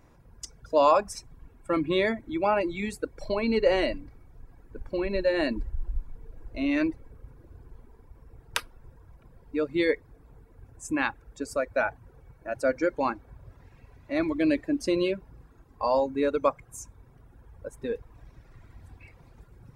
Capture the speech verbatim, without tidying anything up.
clogs from here, you want to use the pointed end, the pointed end, and you'll hear it snap just like that. That's our drip line. And we're going to continue all the other buckets. Let's do it.